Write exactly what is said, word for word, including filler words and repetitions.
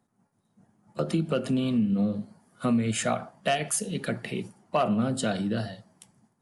ਪਤੀ ਪਤਨੀ ਨੂੰ ਹਮੇਸ਼ਾ ਟੈਕਸ ਇਕੱਠੇ ਭਰਨਾ ਚਾਹੀਦਾ ਹੈ